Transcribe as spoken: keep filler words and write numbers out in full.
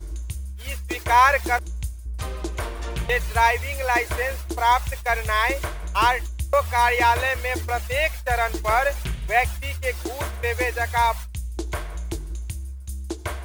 स्वीकार कर driving licence प्राप्त करनाय आरटीओ कार्यालय में प्रत्येक चरण पर व्यक्ति के घूस देवे जका